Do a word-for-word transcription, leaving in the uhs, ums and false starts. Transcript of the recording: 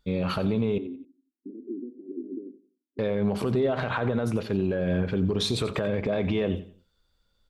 إيه، خليني. آه، المفروض ايه اخر حاجه نازله في ال- في البروسيسور ك- كاجيال؟